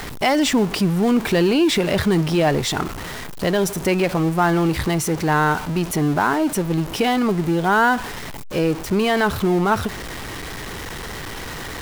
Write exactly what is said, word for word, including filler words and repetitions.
איזשהו כיוון כללי של איך נגיע לשם. בסדר, אסטרטגיה כמובן לא נכנסת לביטס אנד בייטס, אבל היא כן מגדירה את מי אנחנו, מה...